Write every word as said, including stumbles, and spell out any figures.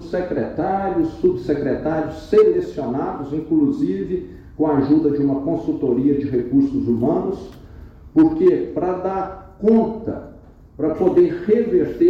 secretários, subsecretários selecionados, inclusive com a ajuda de uma consultoria de recursos humanos, porque para dar conta, para poder reverter